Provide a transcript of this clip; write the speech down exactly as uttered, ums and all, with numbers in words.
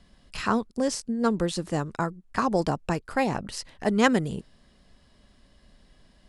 Countless numbers of them are gobbled up by crabs, anemone,